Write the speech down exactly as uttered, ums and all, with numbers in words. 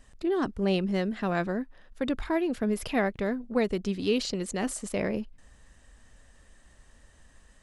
Do not blame him, however, for departing from his character where the deviation is necessary.